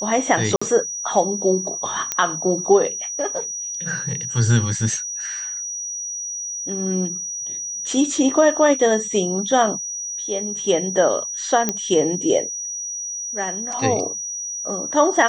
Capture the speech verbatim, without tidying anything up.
我还想说是红菇菇、红菇菇。不是不是，嗯，奇奇怪怪的形状，偏甜的，算甜点。然对后，嗯，通常